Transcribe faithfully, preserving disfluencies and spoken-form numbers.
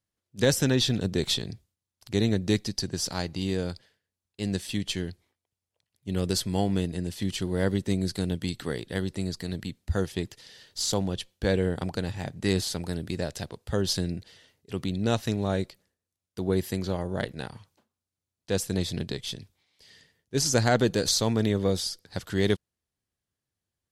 Destination addiction, getting addicted to this idea in the future, you know, this moment in the future where everything is going to be great. Everything is going to be perfect, so much better. I'm going to have this. I'm going to be that type of person. It'll be nothing like the way things are right now. Destination addiction. This is a habit that so many of us have created.